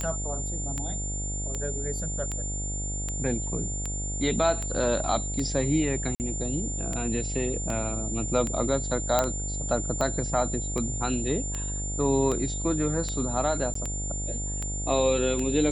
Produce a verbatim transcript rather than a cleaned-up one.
अच्छा पॉलिसी बनाए और रेगुलेशन कर सके। बिल्कुल, ये बात अ, आपकी सही है कहीं ना कहीं। अ, जैसे अ, मतलब अगर सरकार सतर्कता के साथ इसको ध्यान दे तो इसको जो है सुधारा जा सकता है। और मुझे